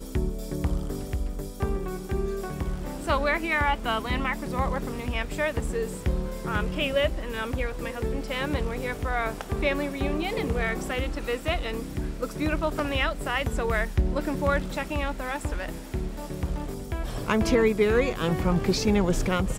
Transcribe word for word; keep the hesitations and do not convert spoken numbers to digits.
So we're here at the Landmark Resort. We're from New Hampshire. This is um, Caleb, and I'm here with my husband Tim, and we're here for a family reunion, and we're excited to visit, and it looks beautiful from the outside, so we're looking forward to checking out the rest of it. I'm Terry Berry. I'm from Keshena, Wisconsin.